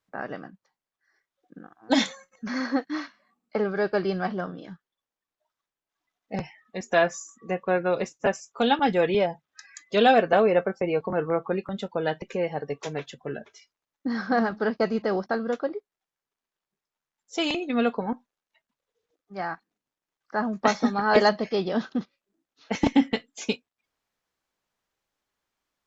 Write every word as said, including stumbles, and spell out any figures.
probablemente. No. El brócoli no es lo mío. Eh, estás de acuerdo, estás con la mayoría. Yo la verdad hubiera preferido comer brócoli con chocolate que dejar de comer chocolate. Pero es que a ti te gusta el brócoli. Sí, yo me lo como. Ya, estás un paso más Es, adelante que yo. sí.